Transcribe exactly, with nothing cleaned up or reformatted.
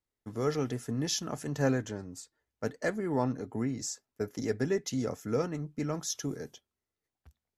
universal definition of intelligence, but everyone agrees that the ability of learning belongs to it.